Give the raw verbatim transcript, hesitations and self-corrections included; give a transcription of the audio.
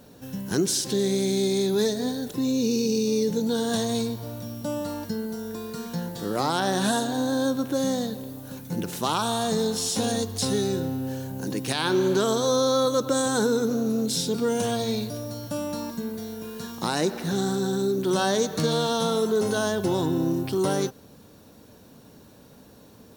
and stay with me the night. For I have a bed and a fireside too, and a candle that burns so bright. I can't lie down and I won't lie